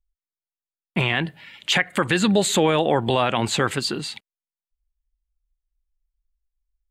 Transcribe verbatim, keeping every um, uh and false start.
And check for visible soil or blood on surfaces.